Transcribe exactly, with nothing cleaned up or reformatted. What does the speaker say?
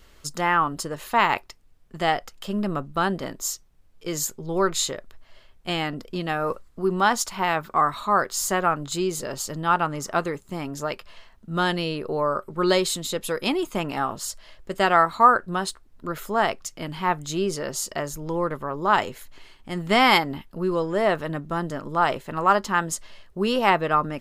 down to the fact that kingdom abundance is lordship. And, you know, we must have our hearts set on Jesus and not on these other things like money or relationships or anything else, but that our heart must reflect and have Jesus as Lord of our life. And then we will live an abundant life. And a lot of times we have it all mixed